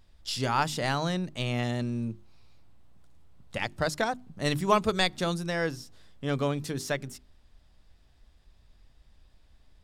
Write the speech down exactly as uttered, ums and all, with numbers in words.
Josh Allen and Dak Prescott. And if you want to put Mac Jones in there as, you know, going to his second season,